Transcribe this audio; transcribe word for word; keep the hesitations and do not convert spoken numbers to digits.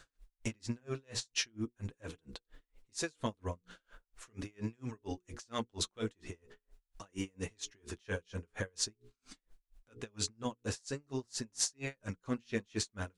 it is no less true and evident. He says farther on, from the innumerable examples quoted here, that is in the history of the Church and of heresy, that there was not a single sincere and conscientious man of